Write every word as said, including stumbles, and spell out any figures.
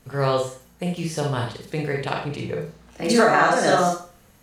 Girls, thank you so much. It's been great talking to you. Thanks for having us.